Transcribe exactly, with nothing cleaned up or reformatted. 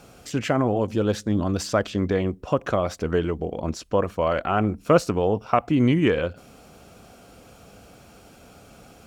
to the channel, or if you're listening on the Cycling Dane podcast available on Spotify. And first of all, Happy New Year.